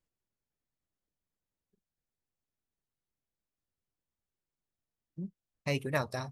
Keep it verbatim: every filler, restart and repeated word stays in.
Hay chỗ nào ta?